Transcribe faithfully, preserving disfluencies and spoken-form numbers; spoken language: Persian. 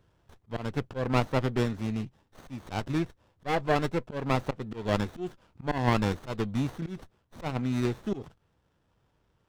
وانت پرمصرف بنزینی سیصد لیتر و وانت پرمصرف دوگانه سوخت ماهانه صد و بیست لیتر سهمیه سوخت.